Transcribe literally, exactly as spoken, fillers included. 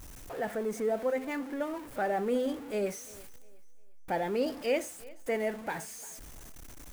La felicidad, por ejemplo, para mí es, para mí es tener paz.